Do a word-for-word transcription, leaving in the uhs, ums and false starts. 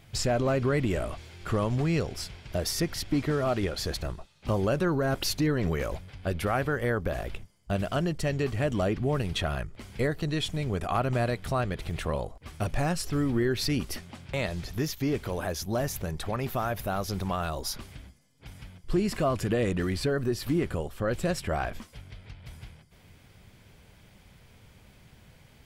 satellite radio, chrome wheels, a six-speaker audio system, a leather-wrapped steering wheel, a driver airbag, an unattended headlight warning chime, air conditioning with automatic climate control, a pass-through rear seat, and this vehicle has less than twenty-five thousand miles. Please call today to reserve this vehicle for a test drive.